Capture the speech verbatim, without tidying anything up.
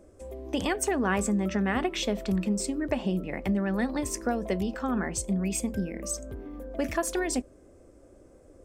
The answer lies in the dramatic shift in consumer behavior and the relentless growth of e-commerce in recent years. With customers